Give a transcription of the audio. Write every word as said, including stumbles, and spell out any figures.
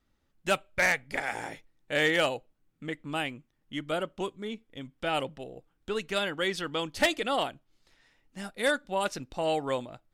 The bad guy. Hey, yo, McMang, you better put me in Battle Bowl. Billy Gunn and Razor Ramon taking on. Now, Eric Watts and Paul Roma.